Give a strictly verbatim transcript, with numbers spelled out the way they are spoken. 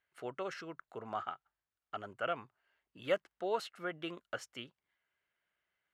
photo shoot कुर्मः अनन्तरं यत् पोस्ट् वेड्डिङ्ग् अस्ति